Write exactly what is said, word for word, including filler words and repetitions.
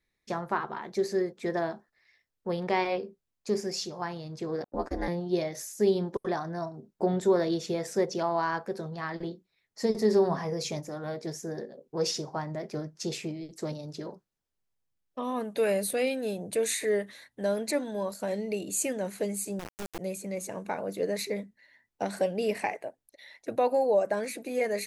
想法吧，就是觉得我应该就是喜欢研究的，我可能也适应不了那种工作的一些社交啊，各种压力，所以最终我还是选择了就是我喜欢的，就继续做研究。哦，对，所以你就是能这么很理性的分析你内心的想法，我觉得是呃很厉害的。就包括我当时毕业的时